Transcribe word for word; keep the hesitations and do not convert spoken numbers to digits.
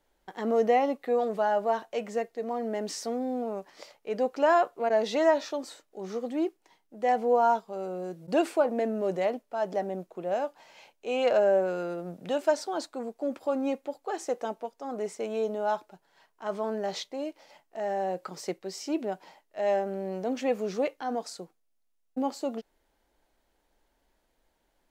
un modèle qu'on va avoir exactement le même son. Et donc là, voilà, j'ai la chance aujourd'hui d'avoir euh, deux fois le même modèle, pas de la même couleur, et euh, de façon à ce que vous compreniez pourquoi c'est important d'essayer une harpe avant de l'acheter, euh, quand c'est possible. Euh, donc je vais vous jouer un morceau. Le morceau que